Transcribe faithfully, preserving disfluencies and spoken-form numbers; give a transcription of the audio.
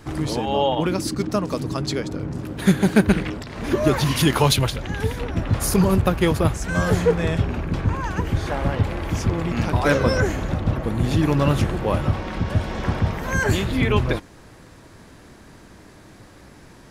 びっくりした今。俺が救ったのかと勘違いしたよ。いや自力でかわしました。すまん竹雄さん。すまんね。しゃあないね。総理竹雄。あやっぱやっぱ虹色ななじゅうごパーセントやな。虹色って